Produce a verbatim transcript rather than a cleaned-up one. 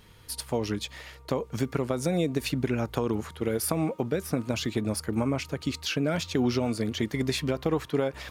stworzyć, to wyprowadzenie defibrylatorów, które są obecne w naszych jednostkach. Mamy aż takich trzynaście urządzeń, czyli tych defibrylatorów, które